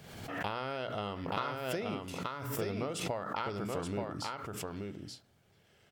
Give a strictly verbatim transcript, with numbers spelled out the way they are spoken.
I um I think um, I for think, the most part I prefer movies. Part, I prefer movies.